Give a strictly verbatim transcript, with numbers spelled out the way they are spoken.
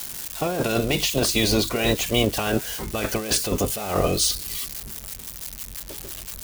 However, Michnas uses Greenwich Mean Time like the rest of the Faroes.